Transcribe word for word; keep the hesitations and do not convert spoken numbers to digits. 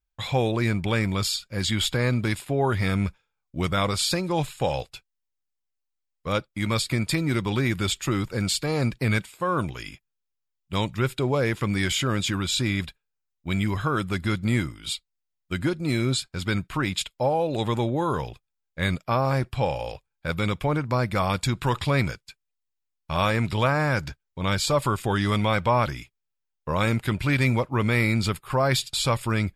holy and blameless as you stand before him without a single fault. But you must continue to believe this truth and stand in it firmly. Don't drift away from the assurance you received when you heard the good news. The good news has been preached all over the world, and I, Paul, have been appointed by God to proclaim it. I am glad when I suffer for you in my body, for I am completing what remains of Christ's suffering